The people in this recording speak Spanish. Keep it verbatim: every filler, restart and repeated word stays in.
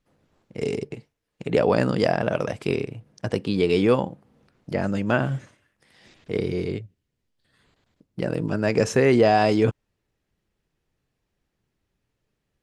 Eh, diría, bueno, ya la verdad es que hasta aquí llegué yo, ya no hay más, eh, ya no hay más nada que hacer, ya yo